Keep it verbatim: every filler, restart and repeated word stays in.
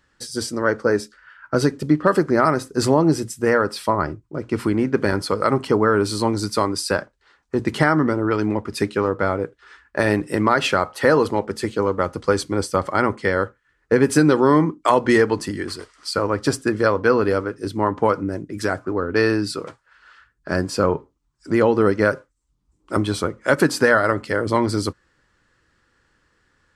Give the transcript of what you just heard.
Is this in the right place? I was like, to be perfectly honest, as long as it's there, it's fine. Like if we need the bandsaw, I don't care where it is, as long as it's on the set. The cameramen are really more particular about it. And in my shop, Taylor's more particular about the placement of stuff. I don't care. If it's in the room, I'll be able to use it. So like just the availability of it is more important than exactly where it is. Or, and so the older I get, I'm just like, if it's there, I don't care. As long as there's a